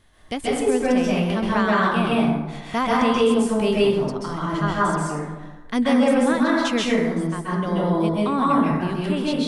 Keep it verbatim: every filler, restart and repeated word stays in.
This is birthday, come round again. That day is so faithful to our Palliser, and there is much cheerfulness at the knoll in honor of the occasion.